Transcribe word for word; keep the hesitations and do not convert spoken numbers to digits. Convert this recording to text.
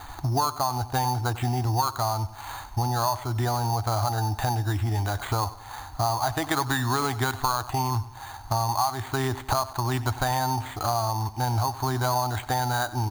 work on the things that you need to work on when you're also dealing with a one hundred ten degree heat index. So um, I think it'll be really good for our team. Um, obviously it's tough to leave the fans, um, and hopefully they'll understand that and,